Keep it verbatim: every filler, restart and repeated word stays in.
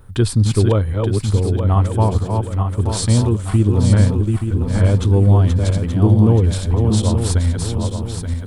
Distanced away, which though not far off, not for the sandaled feet of the men, adds the lions to make little noise, soft sands.